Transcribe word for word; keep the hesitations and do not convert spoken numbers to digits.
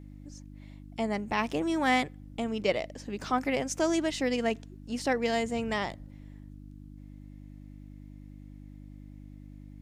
And then back in we went, and we did it. So we conquered it, and slowly but surely, like, you start realizing that